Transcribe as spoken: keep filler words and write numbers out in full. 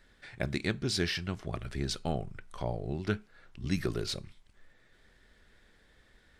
and the imposition of one of his own, called legalism.